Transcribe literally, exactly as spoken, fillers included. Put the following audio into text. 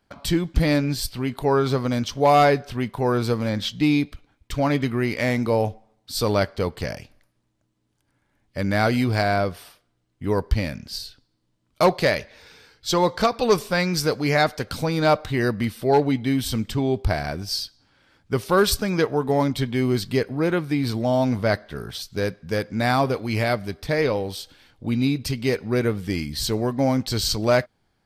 two pins, three quarters of an inch wide, three quarters of an inch deep, twenty degree angle, select OK. And now you have your pins. Okay, so a couple of things that we have to clean up here before we do some tool paths. The first thing that we're going to do is get rid of these long vectors that, that now that we have the tails, we need to get rid of these. So we're going to select